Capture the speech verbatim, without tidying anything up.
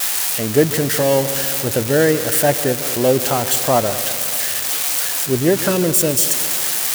and good control with a very effective low-tox product. With your common sense